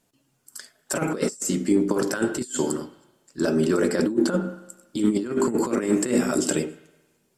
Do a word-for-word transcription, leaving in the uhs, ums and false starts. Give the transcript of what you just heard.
Tra questi i più importanti sono: la migliore caduta, il miglior concorrente e altri.